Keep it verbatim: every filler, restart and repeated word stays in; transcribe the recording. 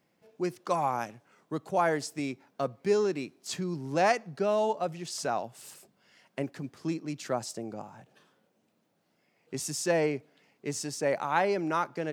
with God requires the ability to let go of yourself and completely trust in God. It's to say, it's to say, I am not going to